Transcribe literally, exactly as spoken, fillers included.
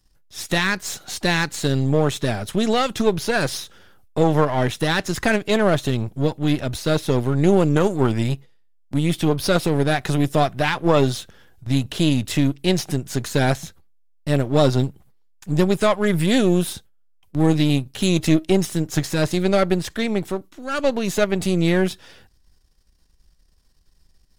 Stats, stats, and more stats. We love to obsess over our stats. It's kind of interesting what we obsess over. New and noteworthy. We used to obsess over that because we thought that was the key to instant success, and it wasn't. And then we thought reviews were the key to instant success, even though I've been screaming for probably seventeen years